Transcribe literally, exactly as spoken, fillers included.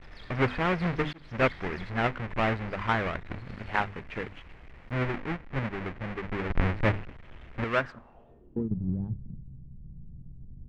Of the thousand bishops and upwards now comprising the hierarchy of the Catholic Church, nearly eight hundred attended the Open Session, and the rest were the